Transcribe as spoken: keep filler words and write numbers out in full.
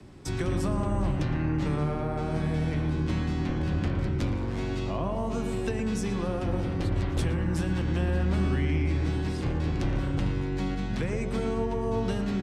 Goes on by. All the things he loves turns into memories. They grow old and